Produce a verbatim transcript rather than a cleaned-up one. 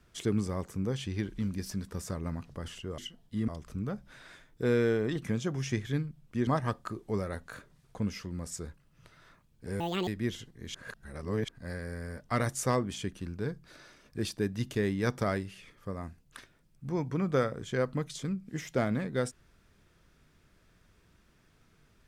Başlığımız altında şehir imgesini tasarlamak başlıyor. İm altında. Ee, ilk önce bu şehrin bir imar hakkı olarak konuşulması. Ee, yani bir e, araçsal bir şekilde işte dikey, yatay falan. Bu bunu da şey yapmak için üç tane gazete